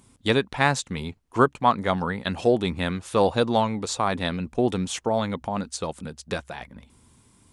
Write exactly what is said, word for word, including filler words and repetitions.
Yet it passed me, gripped Montgomery, and holding him, fell headlong beside him and pulled him sprawling upon itself in its death agony.